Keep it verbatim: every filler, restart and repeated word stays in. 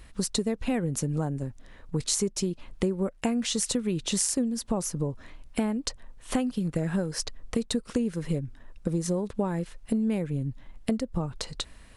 was to their parents in London, which city they were anxious to reach as soon as possible, and, thanking their host, they took leave of him, of his old wife and Marian, and departed.